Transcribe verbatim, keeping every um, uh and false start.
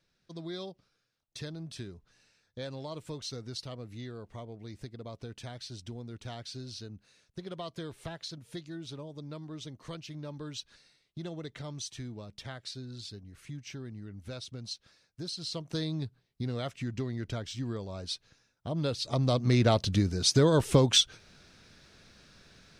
on the wheel, ten and two. And a lot of folks uh, this time of year are probably thinking about their taxes, doing their taxes, and thinking about their facts and figures and all the numbers and crunching numbers. You know, when it comes to uh, taxes and your future and your investments, this is something, you know, after you're doing your taxes, you realize, I'm not, I'm not made out to do this. There are folks